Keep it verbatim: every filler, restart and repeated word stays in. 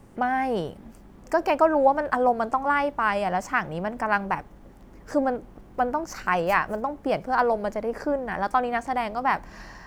ไม่ก็แกก็รู้ว่ามันอารมณ์มันต้องไล่ไปอ่ะแล้วฉากนี้มันกำลังแบบคือมันมันต้องใช้อ่ะมันต้องเปลี่ยนเพื่ออารมณ์มันจะได้ขึ้นนะแล้วตอนนี้นักแสดงก็แบบ